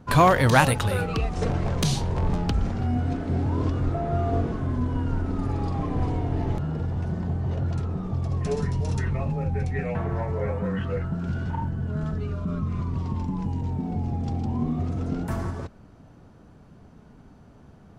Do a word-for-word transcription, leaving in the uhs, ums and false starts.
Car erratically.